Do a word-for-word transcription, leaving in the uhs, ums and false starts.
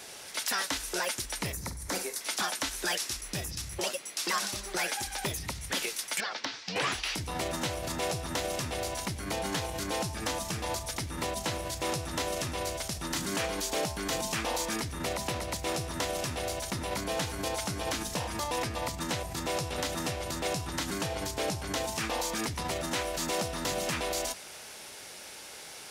Top like this, make it up like this, make it not like this, make it drop.